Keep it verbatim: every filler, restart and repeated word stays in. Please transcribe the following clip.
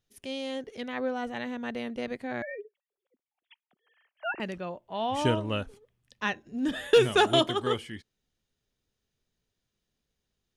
scanned and I realized I didn't have my damn debit card. I had to go all. You should have left. I no, so, with the groceries.